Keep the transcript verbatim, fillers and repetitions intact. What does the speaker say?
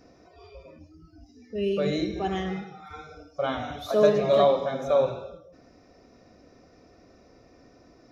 Pi Pram Pram. So